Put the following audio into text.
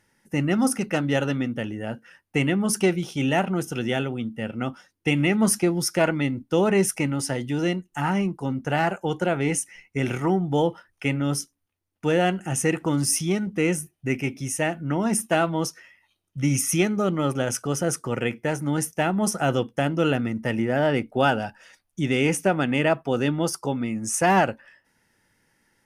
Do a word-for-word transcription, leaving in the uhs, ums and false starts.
Tenemos que cambiar de mentalidad, tenemos que vigilar nuestro diálogo interno, tenemos que buscar mentores que nos ayuden a encontrar otra vez el rumbo, que nos puedan hacer conscientes de que quizá no estamos diciéndonos las cosas correctas, no estamos adoptando la mentalidad adecuada y de esta manera podemos comenzar